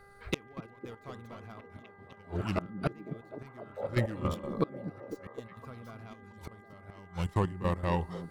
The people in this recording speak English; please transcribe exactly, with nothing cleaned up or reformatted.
It was. They were talking about how. I think it was. I think it was. I think it was. I mean, and talking about how. Like talking about how